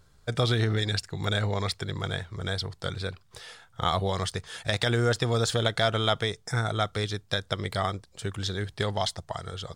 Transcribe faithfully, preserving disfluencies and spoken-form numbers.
tosi hyvin, ja sitten kun menee huonosti, niin menee, menee suhteellisen äh, huonosti. Ehkä lyhyesti voitaisiin vielä käydä läpi, äh, läpi sitten, että mikä on syklisen yhtiön vastapaino. Se on